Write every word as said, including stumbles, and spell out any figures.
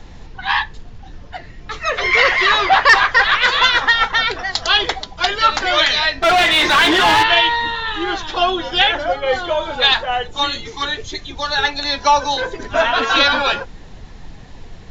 I looked at it! Oh, it is angry! You was closed then! Yeah, you've got to, you've got to angle your goggles. That's the other one.